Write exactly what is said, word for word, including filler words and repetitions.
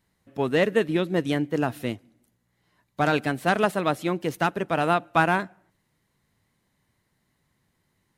el poder de Dios mediante la fe, para alcanzar la salvación que está preparada para